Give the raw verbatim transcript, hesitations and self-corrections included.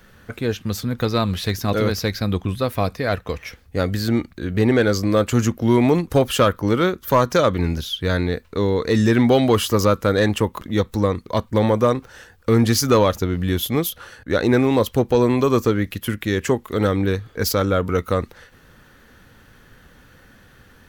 Şarkı yarışmasını kazanmış seksen altı evet. ve seksen dokuzda Fatih Erkoç. Yani bizim benim en azından çocukluğumun pop şarkıları Fatih abinindir. Yani o Ellerim Bomboş'ta zaten en çok yapılan atlamadan öncesi de var tabii biliyorsunuz. Ya inanılmaz pop alanında da tabii ki Türkiye'ye çok önemli eserler bırakan